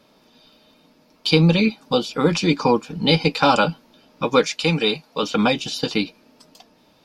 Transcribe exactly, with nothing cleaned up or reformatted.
Kemri was originally called Nehekara, of which Kemri was the major city.